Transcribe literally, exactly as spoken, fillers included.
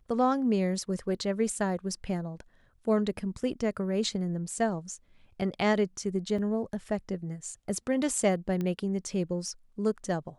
The long mirrors, with which every side was paneled, formed a complete decoration in themselves, and added to the general effectiveness, as Brenda said, by making the tables look double.